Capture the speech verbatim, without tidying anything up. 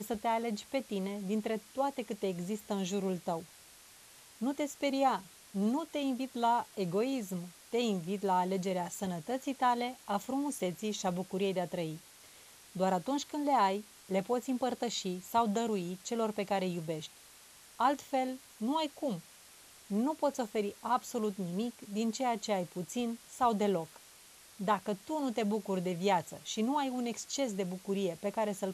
să te alegi pe tine dintre toate câte există în jurul tău. Nu te speria, nu te invit la egoism, te invit la alegerea sănătății tale, a frumuseții și a bucuriei de a trăi. Doar atunci când le ai, le poți împărtăși sau dărui celor pe care îi iubești. Altfel, nu ai cum. Nu poți oferi absolut nimic din ceea ce ai puțin sau deloc. Dacă tu nu te bucuri de viață și nu ai un exces de bucurie pe care să-l